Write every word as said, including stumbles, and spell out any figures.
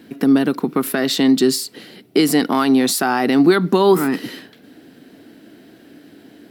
The medical profession just isn't on your side. And we're both... Right.